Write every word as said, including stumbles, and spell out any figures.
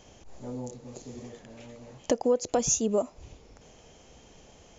так вот спасибо